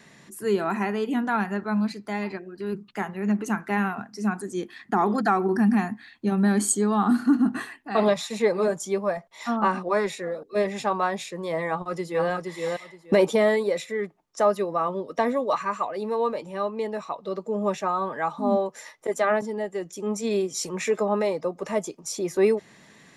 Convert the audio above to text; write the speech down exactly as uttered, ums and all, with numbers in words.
自由，还得一天到晚在办公室待着，我就感觉有点不想干了，就想自己捣鼓捣鼓，看看有没有希望。看哎，看试试有没有机会啊！嗯，我也是，我也是上班十年，然后就觉得每天也是朝九晚五，但是我还好了，因为我每天要面对好多的供货商，然嗯后再加上现在的经济形势各方面也都不太景气，所以